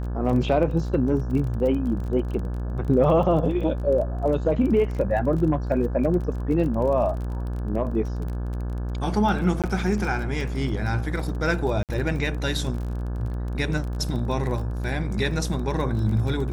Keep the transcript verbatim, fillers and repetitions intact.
انا مش عارف لسه الناس دي ازاي ازاي كده اللي هو بس اكيد بيكسب يعني برضو، ما تخلي خليهم متفقين ان هو ان هو بيكسب. اه طبعا لانه فتح الحديث العالميه فيه يعني. على فكره خد بالك هو تقريبا جايب تايسون، جايب ناس من بره فاهم، جايب ناس من بره من من هوليوود